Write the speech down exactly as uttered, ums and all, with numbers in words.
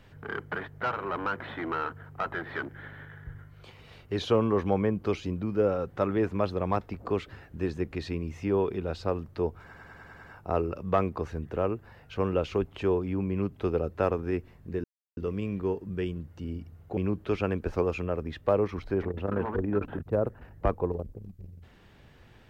eh, prestar la máxima atención. Son los momentos, sin duda, tal vez más dramáticos desde que se inició el asalto al Banco Central. Son las ocho y un minuto de la tarde del domingo veinticuatro minutos. Han empezado a sonar disparos. Ustedes los han podido escuchar. Paco lo va a tener.